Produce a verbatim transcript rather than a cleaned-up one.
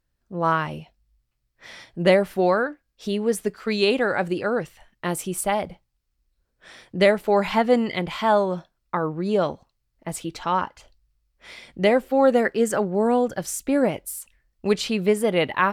Lie. Therefore, he was the creator of the earth, as he said. Therefore, heaven and hell are real, as he taught. Therefore, there is a world of spirits, which he visited after